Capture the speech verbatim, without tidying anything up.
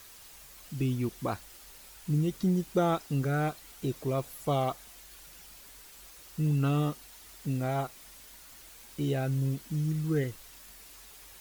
beyokpa. Ninye kinikpa nga ekulafa una nga eyanu ilue.